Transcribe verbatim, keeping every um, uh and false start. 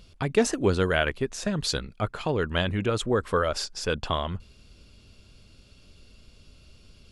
"I guess it was Eradicate Sampson, a colored man who does work for us," said Tom.